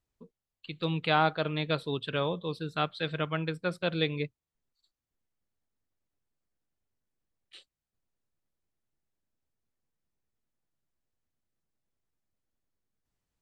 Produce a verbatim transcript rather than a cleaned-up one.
कि तुम क्या करने का सोच रहे हो, तो उस हिसाब से फिर अपन डिस्कस कर लेंगे।